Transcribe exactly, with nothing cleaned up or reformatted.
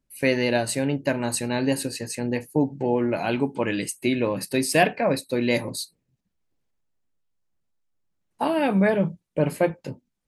Federación Internacional de Asociación de Fútbol, algo por el estilo. ¿Estoy cerca o estoy lejos? Ah, bueno, perfecto.